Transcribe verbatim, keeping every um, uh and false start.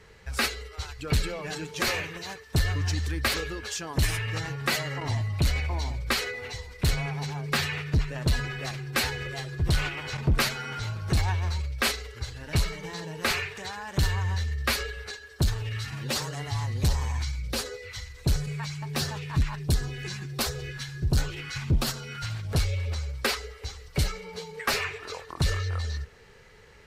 Yo, yo, yo, yo, Gucci Trick Productions. uh, uh.